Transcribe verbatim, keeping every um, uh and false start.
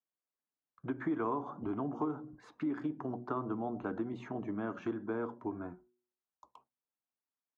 Depuis lors, de nombreux spiripontains demandent la démission du maire Gilbert Baumet.